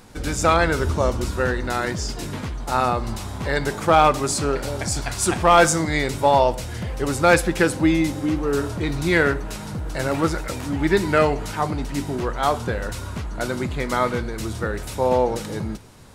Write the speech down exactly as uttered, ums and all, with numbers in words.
The design of the club was very nice, um, and the crowd was su surprisingly involved. It was nice because we, we were in here, and I wasn't, we didn't know how many people were out there, and then we came out and it was very full. And